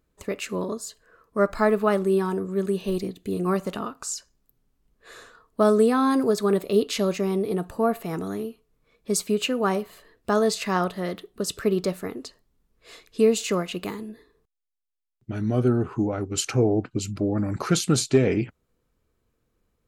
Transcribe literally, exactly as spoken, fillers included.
rituals were a part of why Leon really hated being Orthodox. While Leon was one of eight children in a poor family, his future wife, Bella's childhood was pretty different. Here's George again. My mother, who I was told was born on Christmas Day,